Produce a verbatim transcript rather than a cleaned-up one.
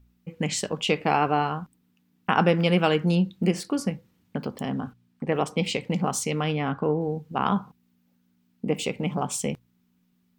než se očekává, a aby měli validní diskuzi na to téma, kde vlastně všechny hlasy mají nějakou váhu, kde všechny hlasy